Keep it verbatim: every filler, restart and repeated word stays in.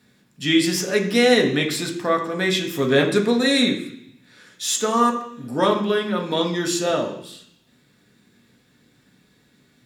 Jesus again makes this proclamation for them to believe. Stop grumbling among yourselves.